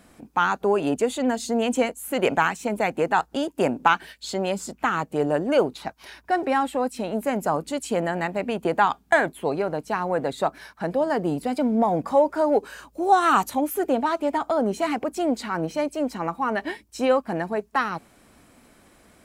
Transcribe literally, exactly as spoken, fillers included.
八多，也就是呢十年前 四点八， 现在跌到 一点八， 十年是大跌了六成。更不要说前一阵子之前呢，南非币跌到二左右的价位的时候，很多的理专就猛扣客户，哇，从 四点八 跌到二，你现在还不进场，你现在进场的话呢，极有可能会大